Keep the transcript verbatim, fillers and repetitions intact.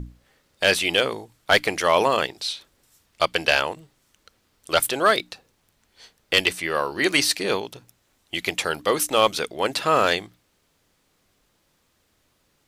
As you know, I can draw lines, up and down, left and right. And if you are really skilled, you can turn both knobs at one time